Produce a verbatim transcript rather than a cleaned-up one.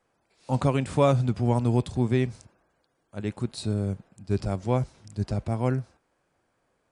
encore une fois de pouvoir nous retrouver à l'écoute de ta voix, de ta parole.